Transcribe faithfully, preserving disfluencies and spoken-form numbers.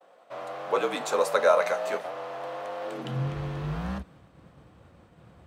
Voglio vincerla sta gara, cacchio.